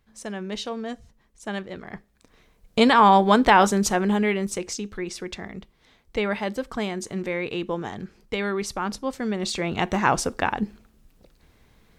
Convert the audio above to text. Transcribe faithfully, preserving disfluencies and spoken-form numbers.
son of Mishelmith, son of Immer. In all, one thousand seven hundred sixty priests returned. They were heads of clans and very able men. They were responsible for ministering at the house of God.